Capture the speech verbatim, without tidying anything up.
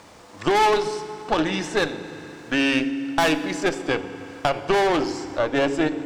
those policing the I P system and those, uh, they say,